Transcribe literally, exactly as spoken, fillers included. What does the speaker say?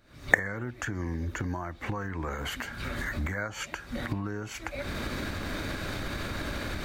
Add a tune to my playlist. Guest list.